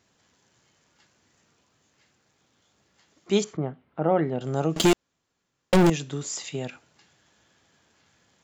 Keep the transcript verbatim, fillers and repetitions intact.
песня roller на руке между сфер